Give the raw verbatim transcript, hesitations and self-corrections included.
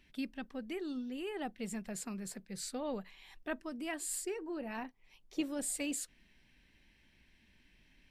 aqui para poder ler a apresentação dessa pessoa, para poder assegurar que vocês